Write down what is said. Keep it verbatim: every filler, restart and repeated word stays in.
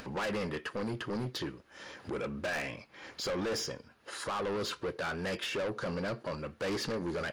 right into twenty twenty-two with a bang. So listen, follow us with our next show coming up on The Basement. We're going to